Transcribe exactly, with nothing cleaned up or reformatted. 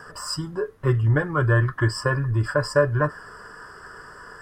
L'abside est du même modèle que celle des façades latérales.